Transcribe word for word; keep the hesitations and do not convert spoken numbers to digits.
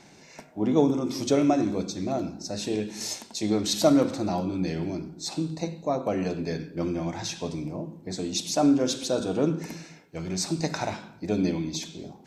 우리가 오늘은 두 절만 읽었지만 사실 지금 십삼 절부터 나오는 내용은 선택과 관련된 명령을 하시거든요. 그래서 이 십삼 절, 십사 절은 여기를 선택하라 이런 내용이시고요.